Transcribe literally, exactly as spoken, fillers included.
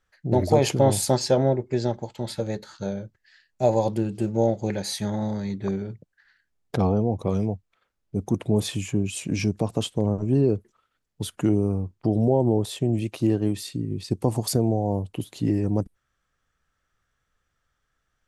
Donc, ouais, je pense Exactement. sincèrement le plus important, ça va être euh, avoir de, de bonnes relations et de... Carrément, carrément. Écoute, moi aussi, je, je je partage ton avis. euh, Parce que euh, pour moi, moi aussi, une vie qui est réussie, c'est pas forcément euh, tout ce qui est